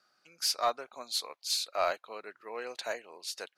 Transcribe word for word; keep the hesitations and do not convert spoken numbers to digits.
king's other consorts uh, accorded royal titles that